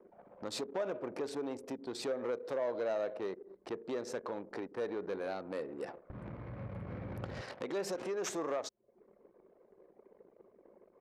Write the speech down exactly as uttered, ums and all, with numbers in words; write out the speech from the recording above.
No se opone porque es una institución retrógrada que, que piensa con criterios de la Edad Media. La Iglesia tiene su razón.